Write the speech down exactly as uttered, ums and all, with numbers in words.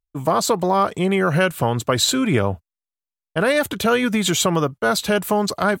VasaBla in-ear headphones by Sudio. And I have to tell you, these are some of the best headphones I've